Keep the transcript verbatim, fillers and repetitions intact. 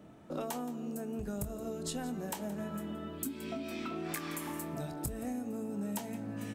없는 거잖아. 너 때문에